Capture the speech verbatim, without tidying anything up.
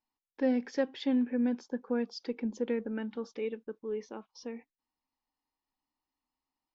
The exception permits the courts to consider the mental state of the police officer.